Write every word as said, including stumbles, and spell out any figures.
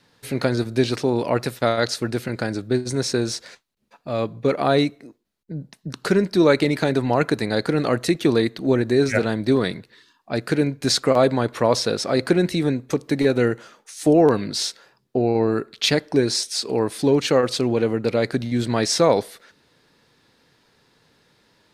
different kinds of digital artifacts for different kinds of businesses. Uh, but I couldn't do like any kind of marketing. I couldn't articulate what it is yeah. that I'm doing. I couldn't describe my process. I couldn't even put together forms or checklists or flowcharts or whatever that I could use myself.